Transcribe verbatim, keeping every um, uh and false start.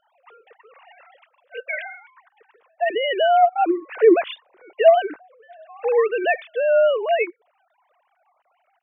For the next uh, like